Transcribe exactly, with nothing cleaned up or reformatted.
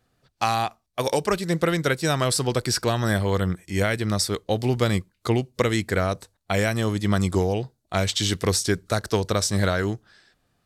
A oproti tým prvým tretinám ja som bol taký sklamaný a hovorím, ja idem na svoj obľúbený klub prvýkrát a ja neuvidím ani gól a ešte, že proste takto otrasne hrajú.